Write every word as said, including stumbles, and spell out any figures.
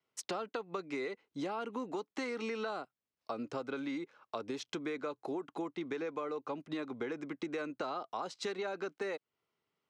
Startup ಬಗ್ಗೆ ಯಾರಿಗೂ ಗೊತ್ತೇ ಇರ್ಲಿಲ್ಲ. ಅಂಥದ್ರಲ್ಲಿ ಅದೆಷ್ಟು ಬೇಗ ಕೋಟ್ ಕೋಟಿ ಬೆಲೆ ಬಾಳೋ ಕಂಪ್ನಿಯಾಗಿ ಬೆಳೆದ್ಬಿಟ್ಟಿದೆ ಅಂತ ಆಶ್ಚರ್ಯ ಆಗತ್ತೆ.